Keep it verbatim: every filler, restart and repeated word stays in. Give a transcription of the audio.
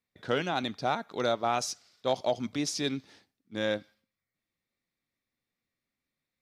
Kölner an dem Tag oder war es doch auch ein bisschen eine